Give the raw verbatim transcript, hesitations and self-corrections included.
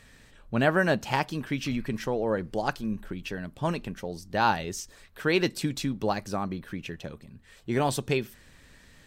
Whenever an attacking creature you control or a blocking creature an opponent controls dies, create a two two black zombie creature token. You can also pay